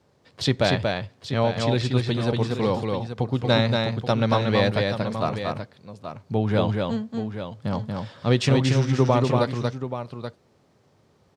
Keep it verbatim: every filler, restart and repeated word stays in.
tři P, tři P, jo, příležitost peníze portfolio. Pokud ne, pokud tam nemám dvě, tak nazdar, tak nazdar. Bohužel, bohužel, bohužel. A většinou, když už jdu do barteru, tak